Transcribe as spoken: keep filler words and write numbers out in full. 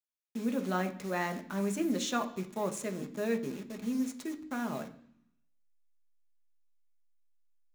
He would have liked to add, "I was in the shop before seven thirty, but he was too proud.